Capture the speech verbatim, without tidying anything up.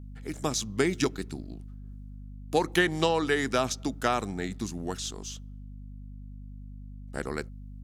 es más bello que tú. ¿Por qué no le das tu carne y tus huesos? Pero le